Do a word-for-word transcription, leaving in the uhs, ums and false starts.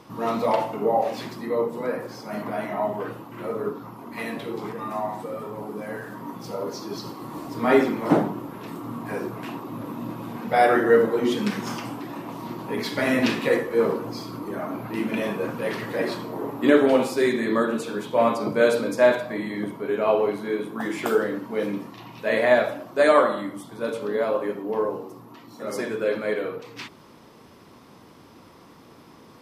runs off DeWalt sixty volt flex. Same thing, all the other hand tools run off of over there. So it's just, it's amazing what has battery revolution has expanded capabilities, you know, even in the extrication world. You never want to see the emergency response investments have to be used, but it always is reassuring when they have, they are used, because that's the reality of the world. So, and see that they've made a